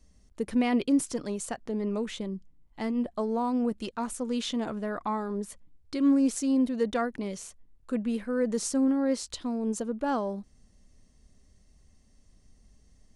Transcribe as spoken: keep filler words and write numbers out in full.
The command instantly set them in motion, and, along with the oscillation of their arms, dimly seen through the darkness, could be heard the sonorous tones of a bell.